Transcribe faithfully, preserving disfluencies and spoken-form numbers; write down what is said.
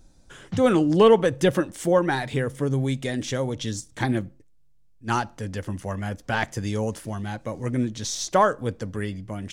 Doing a little bit different format here for the weekend show, which is kind of not the different format. It's back to the old format, but we're going to just start with the Brady Bunch